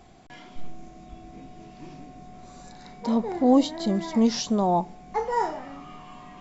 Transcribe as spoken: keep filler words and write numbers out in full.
допустим смешно